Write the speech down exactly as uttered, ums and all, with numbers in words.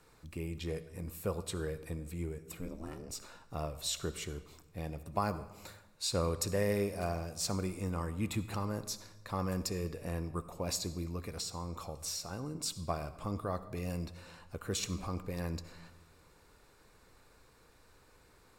gauge it and filter it and view it through the lens of Scripture and of the Bible. So today, uh, somebody in our YouTube comments commented and requested we look at a song called Silence by a punk rock band, a Christian punk band.